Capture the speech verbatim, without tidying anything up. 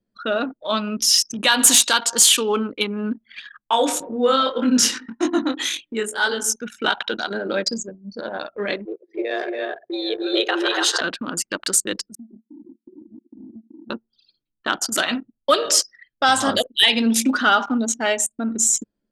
Und die ganze Stadt ist schon in Aufruhr und hier ist alles beflaggt und alle Leute sind, äh, ready für die Mega-Veranstaltung. Also, ich glaube, das wird da zu sein. Und Basel hat auch 'n eigenen Flughafen, das heißt, man ist